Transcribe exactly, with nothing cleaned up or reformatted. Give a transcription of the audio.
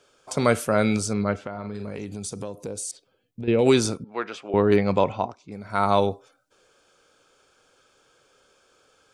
To my friends and my family, my agents about this, they always were just worrying about hockey and how